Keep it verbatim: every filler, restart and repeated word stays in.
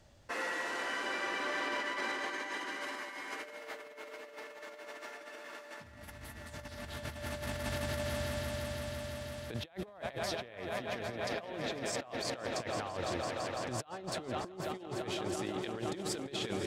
The Jaguar X J features intelligent stop-start technology designed to improve fuel efficiency and reduce emissions